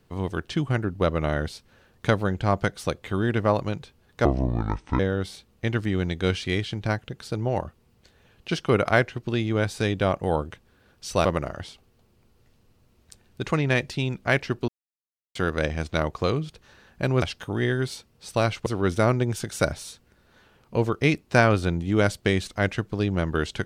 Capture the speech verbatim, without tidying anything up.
of over two hundred webinars covering topics like career development, government affairs, interview and negotiation tactics, and more. Just go to I triple E U S A dot org slash webinars. The twenty nineteen I triple E survey has now closed, and with careers slash was a resounding success. Over eight thousand U S-based I triple E members took